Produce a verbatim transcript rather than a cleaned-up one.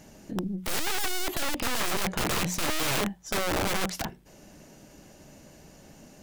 Det är lika många på det som, som är högsta.